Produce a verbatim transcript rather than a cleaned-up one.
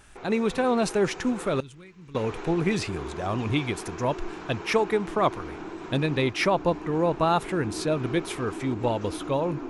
And he was telling us there's two fellas waiting below to pull his heels down when he gets the drop and choke him properly. And then they chop up the rope after and sell the bits for a few bauble skull.